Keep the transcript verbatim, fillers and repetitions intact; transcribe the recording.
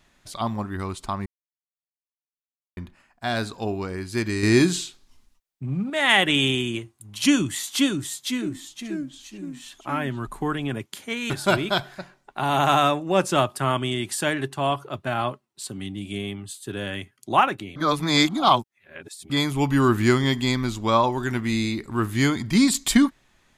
I'm one of your hosts, Tommy. And as always, it is Maddie. Juice, juice, juice, juice, juice. juice. I am recording in a cave this week. uh, what's up, Tommy? Excited to talk about some indie games today. A lot of games. You know, yeah, games. We'll be reviewing a game as well. We're going to be reviewing these two